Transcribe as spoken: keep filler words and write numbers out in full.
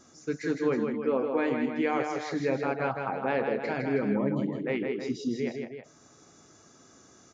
司制作一个关于第二次世界大战海外的战略模拟类游戏系列。